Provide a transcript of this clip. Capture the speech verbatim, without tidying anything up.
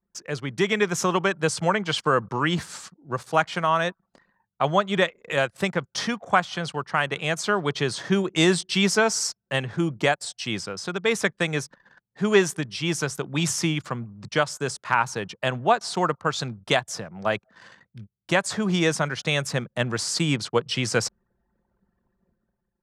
as we dig into this a little bit this morning, just for a brief reflection on it, I want you to uh, think of two questions we're trying to answer, which is who is Jesus and who gets Jesus? So the basic thing is, who is the Jesus that we see from just this passage, and what sort of person gets him? Like, gets who he is, understands him, and receives what Jesus